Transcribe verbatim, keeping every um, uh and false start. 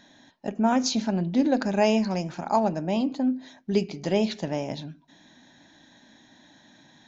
It meitsjen fan in dúdlike regeling foar alle gemeenten blikt dreech te wêzen.